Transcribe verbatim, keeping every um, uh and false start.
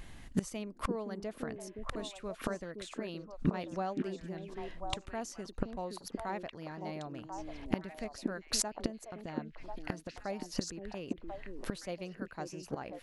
The same cruel indifference, pushed to a further extreme, might well lead him to press his proposals privately on Naomi, and to fix her acceptance of them as the price to be paid for saving her cousin's life.